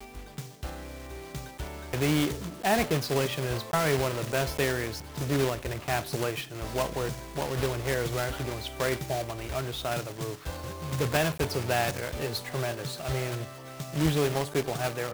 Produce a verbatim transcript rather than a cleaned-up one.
The attic insulation is probably one of the best areas to do like an encapsulation of what we're what we're doing here is we're actually doing sprayed foam on the underside of the roof. The benefits of that is tremendous. I mean, usually most people have their